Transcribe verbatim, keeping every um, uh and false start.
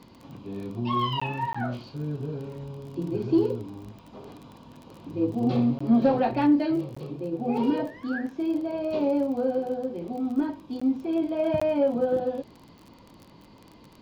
¿Y decir? Debut, no se la canten. Debut matin se lewe, debut matin se lewe.